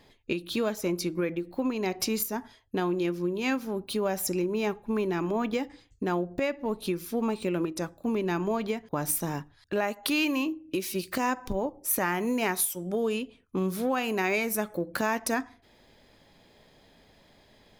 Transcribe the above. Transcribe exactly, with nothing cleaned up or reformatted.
ikiwa sentigredi kumi na tisa na unyevunyevu ukiwa asilimia kumi na moja na upepo ukivuma kilomita kumi na moja kwa saa. Lakini ifikapo saa nne asubuhi mvua inaweza kukata